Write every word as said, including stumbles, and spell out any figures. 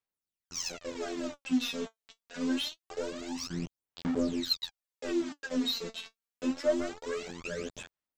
Second lineup t-shirt, colors, coordination, keyboardist, and concept, and drummer Graham Garrett.